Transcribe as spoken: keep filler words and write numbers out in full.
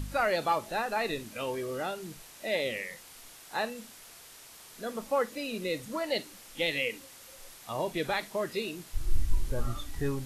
Sorry about that, I didn't know we were on air. And number fourteen is Win It, Get In. I hope you're back, fourteen. seventy-two